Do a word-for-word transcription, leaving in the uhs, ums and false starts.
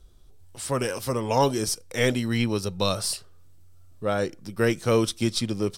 for the for the longest, Andy Reid was a bust, right? The great coach gets you to the